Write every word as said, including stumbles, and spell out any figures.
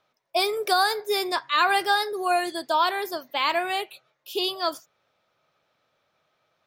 Ingund and Aregund were the daughters of Baderic, king of